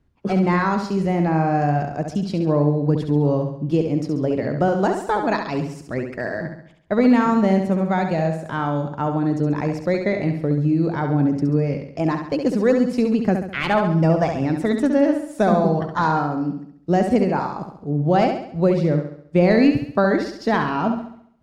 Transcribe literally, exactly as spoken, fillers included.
And now she's in a, a teaching role, which we'll get into later. But let's start with an icebreaker. Every now and then, some of our guests, I'll, I'll want to do an icebreaker. And for you, I want to do it. And I think it's really, too, because I don't know the answer to this. So um, let's hit it off. What was your very first job